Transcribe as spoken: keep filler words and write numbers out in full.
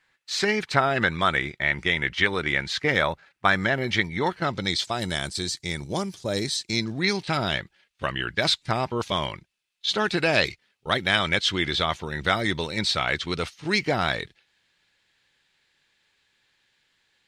Save time and money and gain agility and scale by managing your company's finances in one place in real time from your desktop or phone. Start today. Right now, NetSuite is offering valuable insights with a free guide.